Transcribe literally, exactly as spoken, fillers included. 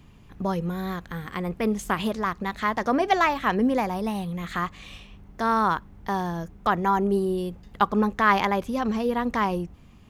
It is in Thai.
บ่อยมากอ่าอันนั้นเป็นสาเหตุหลักนะคะแต่ก็ไม่เป็นไรค่ะไม่มีอะไรร้ายแรงนะคะก็เอ่อก่อนนอนมีออกกำลังกายอะไรที่ทำให้ร่างกาย